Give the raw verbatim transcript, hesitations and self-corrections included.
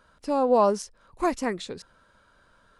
So I was quite anxious.